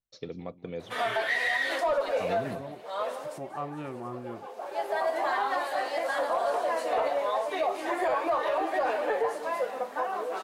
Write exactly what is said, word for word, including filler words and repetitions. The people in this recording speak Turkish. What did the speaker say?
rastgele bir madde mezunu. Anladın mı? Anlıyorum, anlıyorum.